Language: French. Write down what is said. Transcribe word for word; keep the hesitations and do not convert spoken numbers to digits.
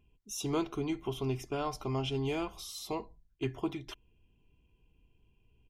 Simone, connue pour son expérience comme ingénieure son et productrice.